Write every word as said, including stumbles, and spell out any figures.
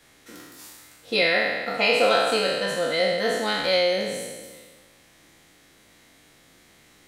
here. Okay, so let's see what this one is. This one is